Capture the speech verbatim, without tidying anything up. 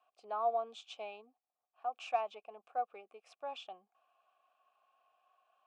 to gnaw one's chain. How tragic and appropriate the expression.